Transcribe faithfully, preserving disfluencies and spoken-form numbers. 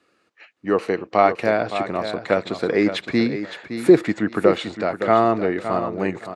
your favorite podcast. You can also catch us at H P fifty-three productions dot com. There you'll find a link